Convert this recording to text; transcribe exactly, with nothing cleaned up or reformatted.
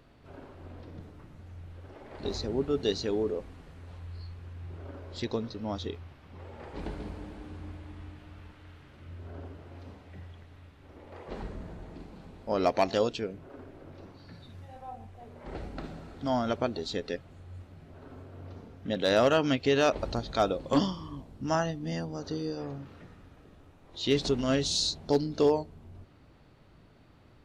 De seguro, de seguro. Si continúa así. O en la parte ocho. No, en la parte siete. Mira, y ahora me queda atascado. ¡Oh! Madre mía, tío. Si esto no es tonto.